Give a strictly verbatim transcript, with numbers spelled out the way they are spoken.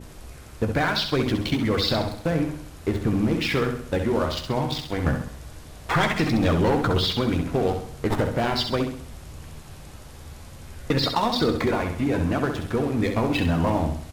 The best way to keep yourself safe is to make sure that you are a strong swimmer. Practicing a local swimming pool is the best way. It is also a good idea never to go in the ocean alone.